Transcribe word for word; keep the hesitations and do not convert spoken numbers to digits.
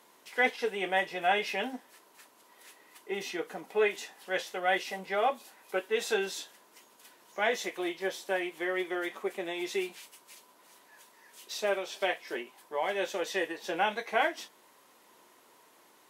Stretch of the imagination is your complete restoration job, but this is basically just a very, very quick and easy satisfactory, right? As I said, it's an undercoat.